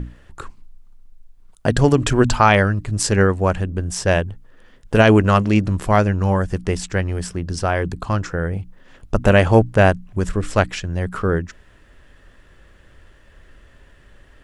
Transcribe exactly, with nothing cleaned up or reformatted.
I told them to retire and consider of what had been said, that I would not lead them farther north if they strenuously desired the contrary, but that I hoped that, with reflection, their courage